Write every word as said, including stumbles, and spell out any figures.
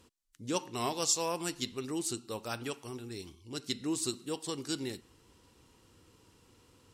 ยกหนอก็ซ้อมให้จิตมันรู้สึกต่อการยกของตนเองเมื่อจิตรู้สึกยกส้นขึ้นเนี่ย